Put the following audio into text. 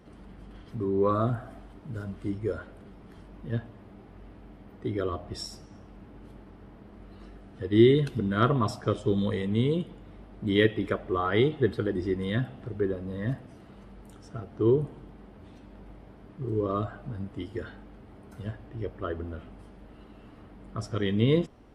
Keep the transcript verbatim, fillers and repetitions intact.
dua, dan tiga. Ya, tiga lapis. Jadi benar masker sumo ini dia tiga ply. Kita bisa lihat di sini ya perbedaannya ya. Satu, dua, dan tiga. Ya, tiga ply benar. Masker ini